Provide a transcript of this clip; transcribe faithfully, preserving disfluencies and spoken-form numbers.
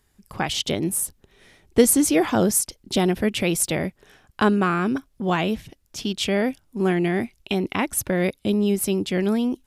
questions. This is your host, Jennifer Traister, a mom, wife, teacher, learner, and expert in using journaling